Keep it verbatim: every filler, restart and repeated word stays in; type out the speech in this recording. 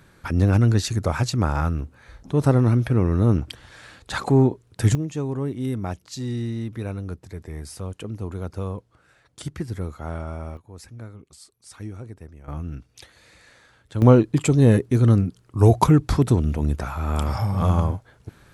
반영하는 것이기도 하지만 또 다른 한편으로는 자꾸 대중적으로 이 맛집이라는 것들에 대해서 좀 더 우리가 더 깊이 들어가고 생각을 사유하게 되면 정말 일종의 이거는 로컬 푸드 운동이다. 아. 어,